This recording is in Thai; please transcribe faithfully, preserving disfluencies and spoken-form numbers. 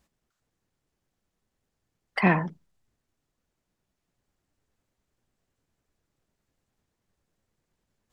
ค่ะ